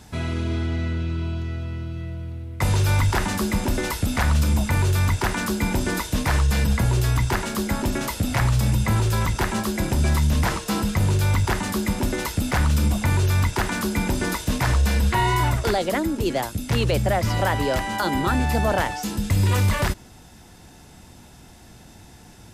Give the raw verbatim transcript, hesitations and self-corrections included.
La gran vida, I V tres Ràdio, amb Mònica Borràs.